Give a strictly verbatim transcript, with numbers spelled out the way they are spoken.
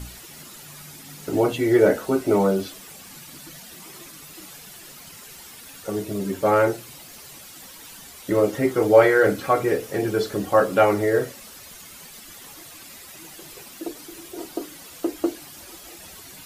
And once you hear that click noise, everything will be fine. You want to take the wire and tuck it into this compartment down here.